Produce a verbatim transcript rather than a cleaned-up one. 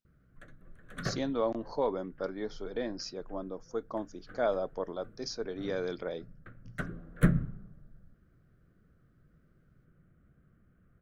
Siendo aún joven perdió su herencia cuando fue confiscada por la tesorería del rey.